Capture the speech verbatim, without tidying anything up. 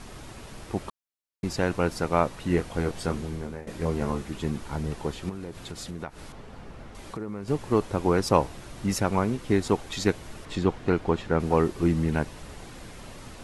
북한 미사일 발사가 비핵화 협상 국면에 영향을 주진 않을 것임을 내비쳤습니다. 그러면서 그렇다고 해서 이 상황이 계속 지속, 지속될 것이란 걸 의미나